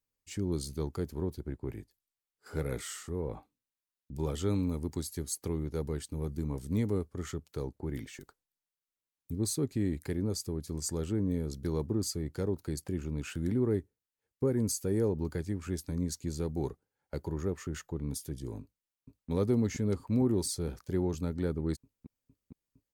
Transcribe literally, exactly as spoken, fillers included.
Получилось затолкать в рот и прикурить. «Хорошо!» Блаженно выпустив струю табачного дыма в небо, прошептал курильщик. Невысокий, коренастого телосложения, с белобрысой, короткой стриженной шевелюрой, парень стоял, облокотившись на низкий забор, окружавший школьный стадион. Молодой мужчина хмурился, тревожно оглядываясь.